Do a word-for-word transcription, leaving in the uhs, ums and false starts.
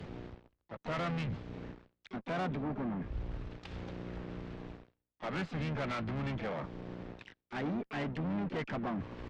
Tataramin. Tatara dugu kɔnɔ. A bɛ segin ka na dumuni kɛ wa? Ayi, a ye dumuni kɛ ka ban.